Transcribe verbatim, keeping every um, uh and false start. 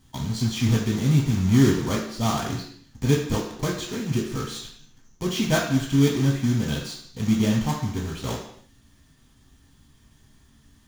since she had been anything near the right size, that it felt quite strange at first. But she got used to it in a few minutes, and began talking to herself.